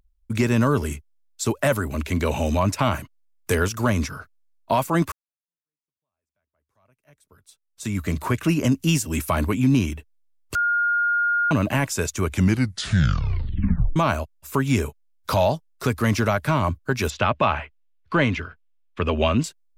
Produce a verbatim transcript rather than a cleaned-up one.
Get in early so everyone can go home on time. There's Grainger, offering product experts so you can quickly and easily find what you need. On access to a committed team. Mile for you. Call, click Grainger dot com, or just stop by. Grainger, for the ones